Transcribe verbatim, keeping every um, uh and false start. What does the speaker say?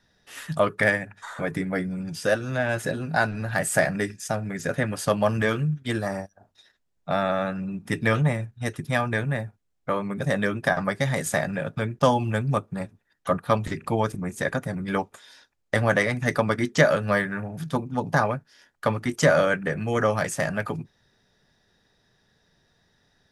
Ok, vậy thì mình sẽ sẽ ăn hải sản đi, xong mình sẽ thêm một số món nướng như là ờ, thịt nướng này, hay thịt heo nướng này. Rồi mình có thể nướng cả mấy cái hải sản nữa, nướng tôm, nướng mực này. Còn không thì cua thì mình sẽ có thể mình luộc. Em ngoài đấy anh thấy có mấy cái chợ ngoài Vũng Vũng Tàu ấy, có một cái chợ để mua đồ hải sản nó cũng